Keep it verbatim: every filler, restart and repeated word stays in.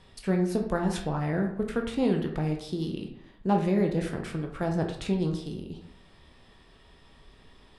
strings of brass wire which were tuned by a key, not very different from the present tuning key.